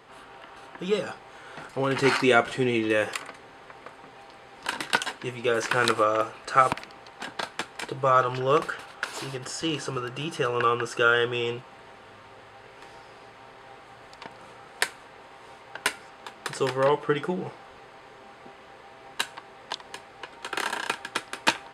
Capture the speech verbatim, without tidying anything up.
But yeah, I want to take the opportunity to give you guys kind of a top to bottom look so you can see some of the detailing on this guy. I mean, it's overall pretty cool.